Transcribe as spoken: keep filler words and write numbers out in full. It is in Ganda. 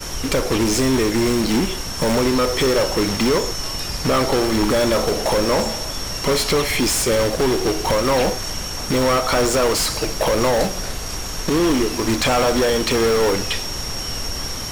ku bizimbe bingi omuli Mapeera ku ddyo, Bank of Uganda ku kkono, Post Office enkulu ku kkono ne Workers House ku kkono, n'eyo ku bitaala bya Entebbe Road.